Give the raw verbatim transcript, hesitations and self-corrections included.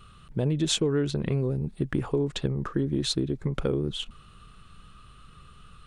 Many disorders in England it behoved him previously to compose.